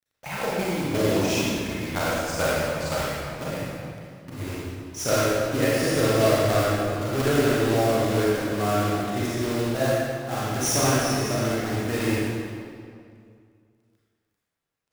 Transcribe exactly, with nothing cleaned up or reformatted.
how many more should we have to say on the same thing? So, yes, it's still a lot of time. We're doing a lot of work at the moment, is doing that. Um, the science is something we can be